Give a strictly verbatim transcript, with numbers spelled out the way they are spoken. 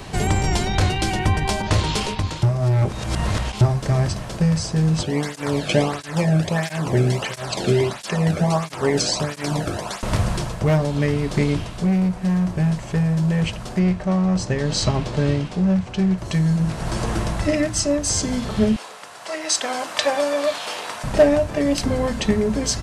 Well guys, this is really giant and we just beat the Congressing. Well, maybe we haven't finished because there's something left to do. It's a secret, please don't tell that there's more to this